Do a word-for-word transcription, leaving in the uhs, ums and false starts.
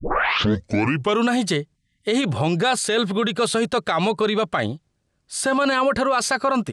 କରିପାରୁ ନାହିଁ ଯେ ଏହି ଭଙ୍ଗା ସେଲ୍ଫ ଗୁଡ଼ିକ ସହିତ କାମ କରିବା ପାଇଁ ସେମାନେ ଆମଠାରୁ ଆଶା କରନ୍ତି।